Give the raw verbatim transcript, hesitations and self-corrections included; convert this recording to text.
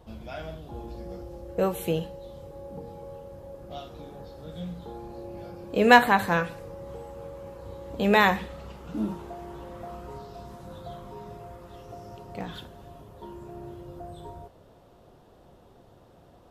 יופי. אמא חכה. אמא. ככה.